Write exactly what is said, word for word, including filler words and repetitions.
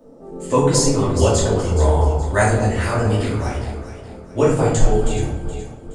Focusing on what's going wrong rather than how to make it right. What if I told you